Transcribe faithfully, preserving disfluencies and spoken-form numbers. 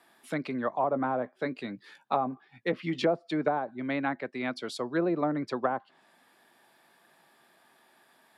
thinking, your automatic thinking. Um, if you just do that, you may not get the answer. So really learning to rack